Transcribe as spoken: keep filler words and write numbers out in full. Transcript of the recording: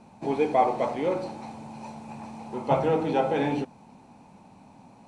Posei para o patriota, o patriota que já perene